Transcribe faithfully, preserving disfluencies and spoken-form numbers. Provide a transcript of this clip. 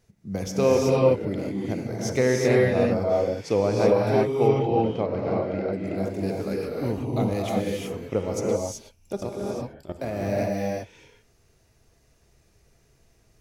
messed up, we kind of like scared them about it. So I had, I had cold and thought like I'd be, I'd be left a little bit like oh, on edge for it, but it wasn't. That's okay. Uh,